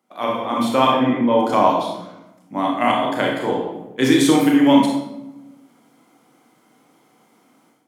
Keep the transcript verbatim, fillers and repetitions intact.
I'm starting eating low carbs. I'm like, alright, okay, cool. Is it something you want?